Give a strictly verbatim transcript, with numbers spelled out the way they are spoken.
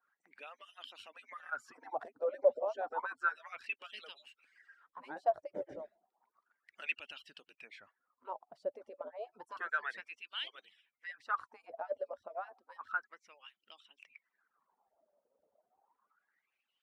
גם החכמים הסינים הכי גדולים אמרו שבאמת זה הדבר הכי בריא לגוף. אני המשכתי איתו. אני פתחתי אותו בתשע. לא, שתיתי מים, בצהריים שתיתי מים, והמשכתי עד למחרת באחת בצהריים, לא אכלתי.